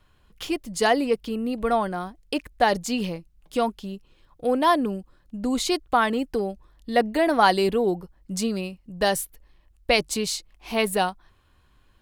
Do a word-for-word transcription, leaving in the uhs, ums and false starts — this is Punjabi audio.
ਸੁਰੱਖਿਅਤ ਜਲ ਯਕੀਨੀ ਬਣਾਉਣਾ ਇੱਕ ਤਰਜੀਹ ਹੈ ਕਿਉਂਕਿ ਉਨ੍ਹਾਂ ਨੂੰ ਦੂਸ਼ਿਤ ਪਾਣੀ ਤੋਂ ਲੱਗਣ ਵਾਲੇ ਰੋਗ ਜਿਵੇਂ ਦਸਤ, ਪੈਚਿਸ਼, ਹੈਜ਼ਾ